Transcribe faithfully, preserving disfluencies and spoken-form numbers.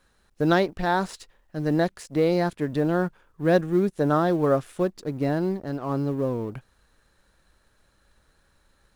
The night passed, and the next day after dinner, Red Ruth and I were afoot again and on the road.